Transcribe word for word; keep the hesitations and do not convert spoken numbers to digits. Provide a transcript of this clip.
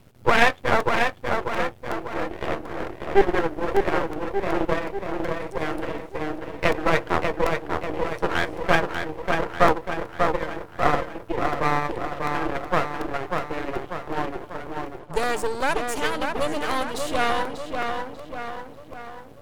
There's a lot of talented women on the show.